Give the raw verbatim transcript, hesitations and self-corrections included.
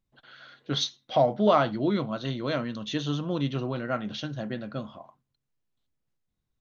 就是跑步啊、游泳啊这些有氧运动，其实是目的就是为了让你的身材变得更好。